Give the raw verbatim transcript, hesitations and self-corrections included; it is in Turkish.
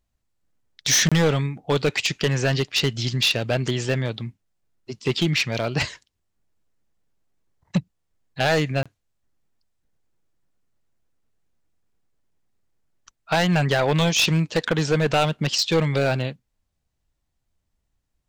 Düşünüyorum, o da küçükken izlenecek bir şey değilmiş ya. Ben de izlemiyordum. Zekiymişim herhalde. Aynen. Aynen ya, onu şimdi tekrar izlemeye devam etmek istiyorum ve hani